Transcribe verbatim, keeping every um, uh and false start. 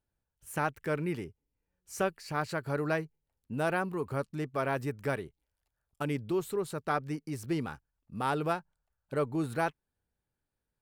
सातकर्नीले सक शासकहरूलाई नराम्रो घतले पराजित गरे अनि दोस्रो शताब्दी इस्वीमा मालवा र गुजरात